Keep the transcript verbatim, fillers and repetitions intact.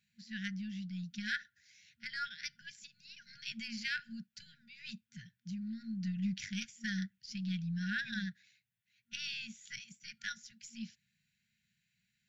sur Radio Judaïka. Alors, à Goscinny, on est déjà au tome huit du Monde de Lucrèce chez Gallimard. Et c'est, c'est un succès